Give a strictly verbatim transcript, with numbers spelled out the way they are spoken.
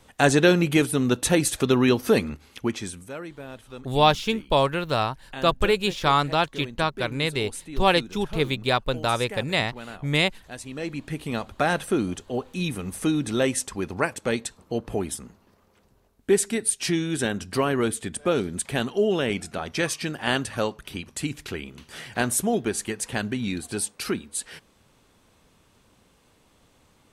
as it only gives them the taste for the real thing, which is very bad for them. Washing powder दा कपड़े गी शानदार चिट्टा करने दे थुआढ़े झूठे विज्ञापन दावे कन्नै मैं as he may be picking up bad food or even food laced with rat bait or poison. Biscuits, chews and dry-roasted bones can all aid digestion and help keep teeth clean. And small biscuits can be used as treats.